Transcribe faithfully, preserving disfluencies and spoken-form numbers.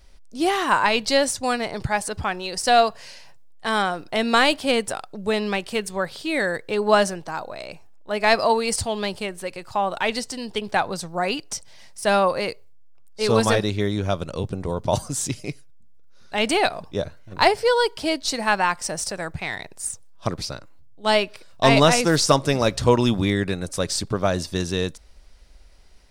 yeah, I just want to impress upon you. So, um, and my kids, when my kids were here, it wasn't that way. Like I've always told my kids they could call. I just didn't think that was right. So it, it so was. So am I to hear you have an open door policy? I do. Yeah. I feel like kids should have access to their parents. one hundred percent. Like, unless I, I, there's something like totally weird and it's like supervised visits.